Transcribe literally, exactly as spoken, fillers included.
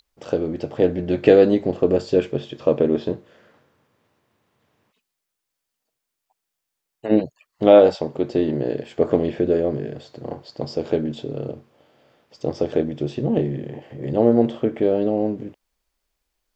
Très beau but. Après, il y a le but de Cavani contre Bastia, je sais pas si tu te rappelles aussi. Mm. Ouais, sur le côté, il met, je sais pas comment il fait d'ailleurs, mais c'était un, c'était un sacré but. ça- C'était un sacré but aussi. Non, il y a eu, il y a eu énormément de trucs, euh, énormément de buts.